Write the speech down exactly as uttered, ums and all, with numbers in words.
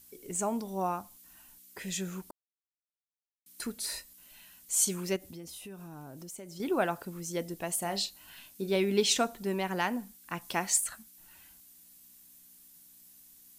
endroits que je vous conseille toutes, si vous êtes bien sûr euh, de cette ville ou alors que vous y êtes de passage. Il y a eu l'échoppe de Merlan à Castres.